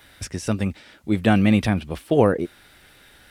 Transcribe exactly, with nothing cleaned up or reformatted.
It's something we've done many times before.